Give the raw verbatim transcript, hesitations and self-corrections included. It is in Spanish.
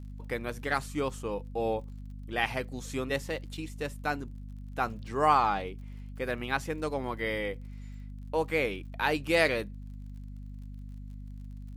que no es gracioso, o la ejecución de ese chiste es tan, tan dry que termina siendo como que, ok, I get it,